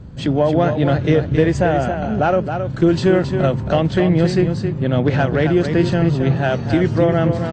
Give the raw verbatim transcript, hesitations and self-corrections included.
Chihuahua, you know, it, there is a lot of culture of country music. You know, we have radio stations, we have T V programs.